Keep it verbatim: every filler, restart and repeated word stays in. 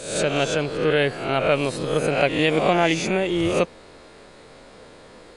przed meczem, których na pewno w stu procentach nie wykonaliśmy i